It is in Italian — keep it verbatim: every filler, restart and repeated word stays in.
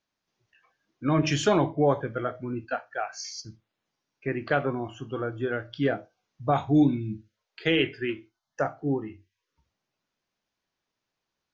Non ci sono quote per la comunità khas, che ricadono sotto la gerarchia Bahun, Khetri, Thakuri.